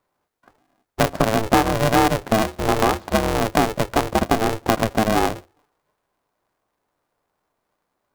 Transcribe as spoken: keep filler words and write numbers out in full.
Les tramuntades ibèriques no mostren un autèntic comportament territorial.